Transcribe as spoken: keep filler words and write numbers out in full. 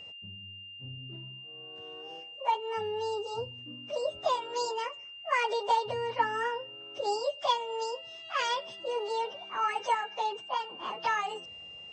But Mummy ji, please tell me na, what did I do wrong? Please tell me. And you give all chocolates and toys